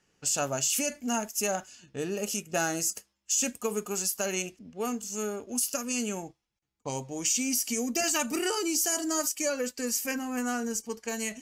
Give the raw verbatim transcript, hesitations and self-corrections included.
Warszawa. Świetna akcja. Lechii Gdańsk szybko wykorzystali błąd w ustawieniu. Kobusiński uderza, broni Sarnowski, ależ to jest fenomenalne spotkanie.